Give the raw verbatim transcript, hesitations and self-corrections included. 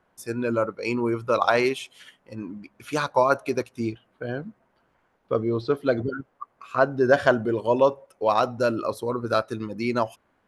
سن الأربعين ويفضل عايش، إن في عقائد كده كتير فاهم؟ فبيوصف لك بقى حد دخل بالغلط وعدّى الأسوار بتاعة المدينة وح